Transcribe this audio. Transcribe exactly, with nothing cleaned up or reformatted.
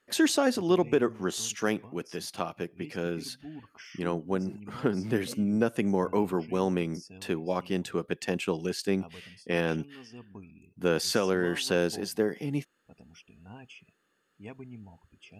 Exercise a little bit of restraint with this topic because, you know, when when there's nothing more overwhelming to walk into a potential listing and the seller says, "Is there anything